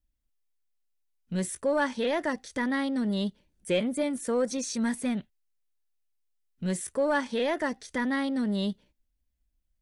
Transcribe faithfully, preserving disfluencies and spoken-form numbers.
息子は部屋が汚いのに全然掃除しません。息子は部屋が汚いのに